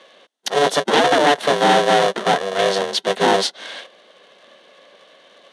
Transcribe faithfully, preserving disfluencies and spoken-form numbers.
And it's a part of the work for very, very important reasons, because